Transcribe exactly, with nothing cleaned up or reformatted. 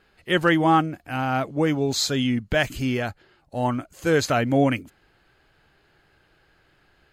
Everyone, uh, we will see you back here on Thursday morning.